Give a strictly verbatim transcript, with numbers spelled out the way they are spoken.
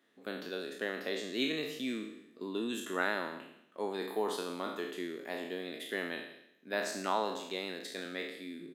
open to those experimentations. Even if you lose ground over the course of a month or two as you're doing an experiment, that's knowledge gain that's going to make you